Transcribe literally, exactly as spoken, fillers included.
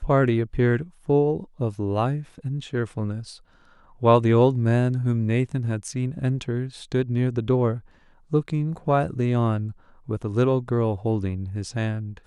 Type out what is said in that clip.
party appeared full of life and cheerfulness, while the old man whom Nathan had seen enter stood near the door, looking quietly on, with a little girl holding his hand.